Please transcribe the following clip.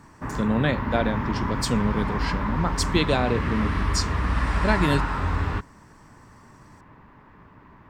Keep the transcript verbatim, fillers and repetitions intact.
non è dare anticipazioni in retroscena, ma spiegare le notizie. Draghi nel